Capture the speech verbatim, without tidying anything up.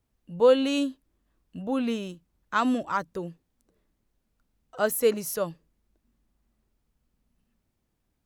boli buli amu atu, oseliso.